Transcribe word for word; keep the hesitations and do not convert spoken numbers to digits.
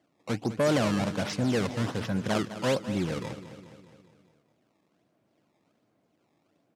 Ocupó la demarcación de defensa central o líbero.